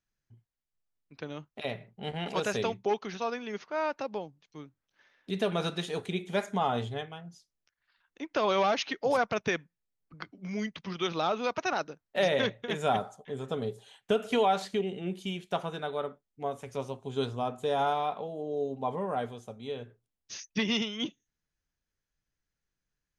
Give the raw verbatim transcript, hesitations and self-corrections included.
Entendeu? É, uhum, eu Acontece tão sei. pouco, eu já só nem ligo. Eu fico, ah, tá bom. Tipo, Então, mas eu, deixo- eu queria que tivesse mais, né? Mas. então, eu acho que ou é pra ter g- muito pros dois lados, ou é pra ter nada. É, exato, exatamente. Tanto que eu acho que um, um que tá fazendo agora uma sexualização pros dois lados é a, o Marvel Rivals, sabia? Sim.